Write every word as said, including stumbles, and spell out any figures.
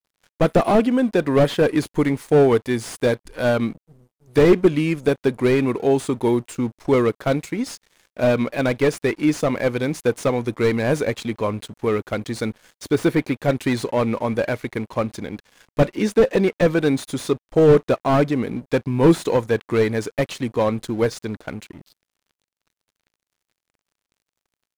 But the argument that Russia is putting forward is that um, they believe that the grain would also go to poorer countries. Um, and I guess there is some evidence that some of the grain has actually gone to poorer countries, and specifically countries on, on the African continent. But is there any evidence to support the argument that most of that grain has actually gone to Western countries?